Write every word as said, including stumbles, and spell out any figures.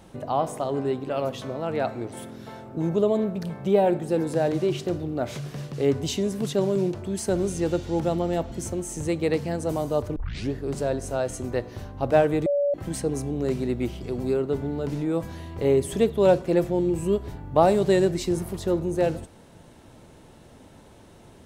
Ağız sağlığı ile ilgili araştırmalar yapmıyoruz. Uygulamanın bir diğer güzel özelliği de işte bunlar. E, dişinizi fırçalamayı unuttuysanız ya da programlama yaptıysanız size gereken zamanda hatırlatma özelliği sayesinde haber veriyor. Unuttuysanız bununla ilgili bir e, uyarıda bulunabiliyor. E, sürekli olarak telefonunuzu banyoda ya da dişinizi fırçaladığınız yerde